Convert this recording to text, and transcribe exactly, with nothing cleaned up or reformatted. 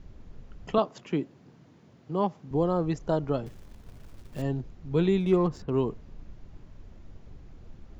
Club Street, North Buona Vista Drive and Belilios Road.